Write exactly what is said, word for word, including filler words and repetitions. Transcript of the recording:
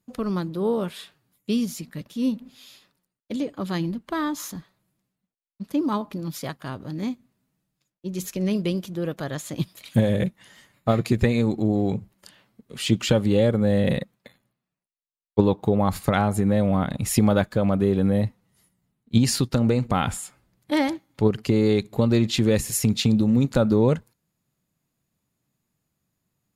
por uma dor física aqui, ele vai indo, passa. Não tem mal que não se acaba, né? E diz que nem bem que dura para sempre. É, claro que tem o, o Chico Xavier, né? Colocou uma frase, né? Uma, em cima da cama dele, né? Isso também passa. É. Porque quando ele estivesse sentindo muita dor,